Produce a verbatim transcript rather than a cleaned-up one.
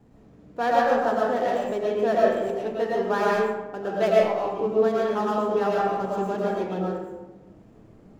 Private consumption expenditure is expected to rise on the back of improvement in household wealth and consumer sentiment.